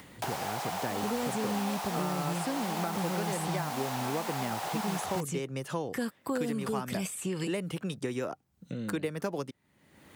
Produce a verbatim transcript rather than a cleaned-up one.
ถือว่าน่าสนใจซึ่งบางคนก็จะนิยามวงนี้ว่าเป็นแนว technical death metal คือจะมีความแบบเล่นเทคนิคเยอะๆคือ death metal ปกติ